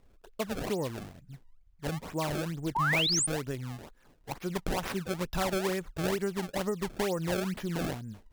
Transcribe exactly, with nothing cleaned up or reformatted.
of a shoreline, once lined with mighty buildings, after the passage of a tidal wave greater than ever before known to man.